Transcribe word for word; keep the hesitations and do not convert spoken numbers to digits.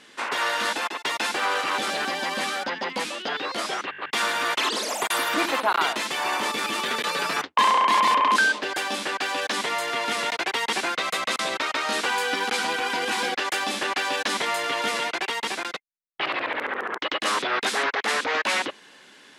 Pizza time.